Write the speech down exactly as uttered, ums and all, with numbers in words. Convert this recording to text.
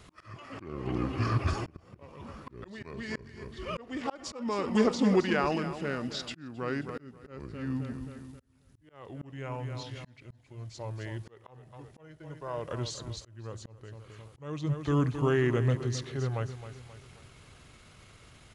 we, we, we had some, uh, we have some Woody Allen fans too, right? That, that you, yeah, Woody Allen's a huge influence on me. But um, the funny thing about, I just was thinking about something. When I was in third grade, I met this kid in my